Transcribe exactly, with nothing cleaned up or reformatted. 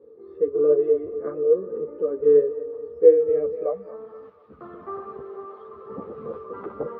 সেগুলোরই আঙুল একটু আগে পেরে নিয়ে আসলাম।